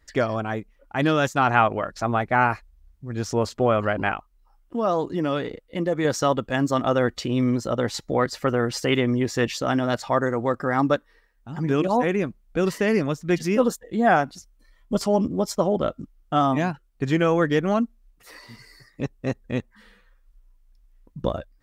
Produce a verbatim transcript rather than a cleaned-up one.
go. And I, I know that's not how it works. I'm like, ah, we're just a little spoiled right now. Well, you know, N W S L depends on other teams, other sports for their stadium usage. So I know that's harder to work around, but I mean, build a all, stadium, build a stadium. What's the big deal? A, yeah. Just what's hold, what's the holdup? Um, yeah. Did you know we're getting one? But